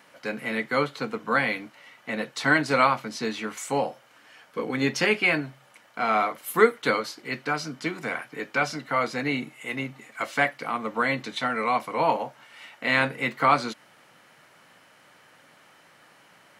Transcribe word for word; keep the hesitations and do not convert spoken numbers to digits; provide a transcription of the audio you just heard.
and, and it goes to the brain and it turns it off and says you're full. But when you take in uh, fructose, it doesn't do that. It doesn't cause any any effect on the brain to turn it off at all, and it causes